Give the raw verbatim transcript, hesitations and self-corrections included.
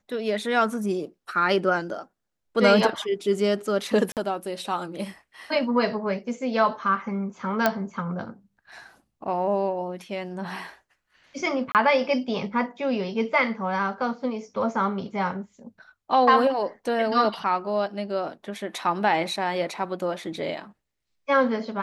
就也是要自己爬一段的，不对，能就要是直接坐车坐到最上面。会不会不会，就是要爬很长的很长的，哦，天呐，就是你爬到一个点，它就有一个站头，然后告诉你是多少米这样子。哦，我它有，对，我有很多米爬过那个，就是长白山，也差不多是这样。这样子是吧？